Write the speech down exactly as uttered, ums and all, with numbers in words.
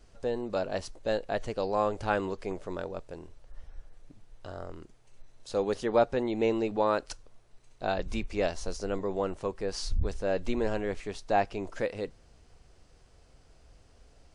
but I spent I take a long time looking for my weapon. Um, so with your weapon, you mainly want uh, D P S as the number one focus. With a Demon Hunter, if you're stacking crit hit